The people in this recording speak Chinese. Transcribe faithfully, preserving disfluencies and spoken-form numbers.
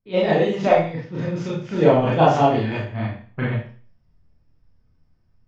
原来的印象真是是有很大差别的，哎，对，